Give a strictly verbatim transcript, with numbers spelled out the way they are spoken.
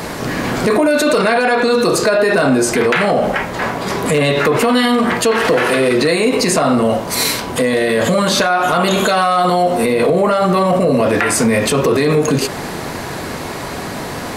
でこれをちょっと長らくずっと使ってたんですけども、えー、っと去年ちょっと、えー、ジェイエイチ さんの、えー、本社アメリカの、えー、オーランドの方までですねちょっと出向く